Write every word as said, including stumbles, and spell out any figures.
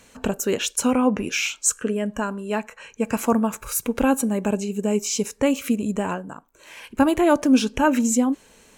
pracujesz, co robisz z klientami, jak, jaka forma współpracy najbardziej wydaje Ci się w tej chwili idealna. I pamiętaj o tym, że ta wizja